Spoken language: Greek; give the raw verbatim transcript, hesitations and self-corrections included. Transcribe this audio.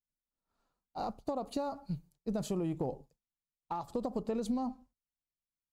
Α, τώρα πια ήταν φυσιολογικό. Αυτό το αποτέλεσμα